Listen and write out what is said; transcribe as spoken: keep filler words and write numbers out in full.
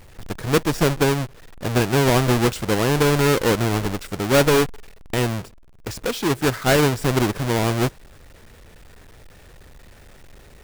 to commit to something, and then it no longer works for the landowner, or it no longer works for the weather, and especially if you're hiring somebody to come along with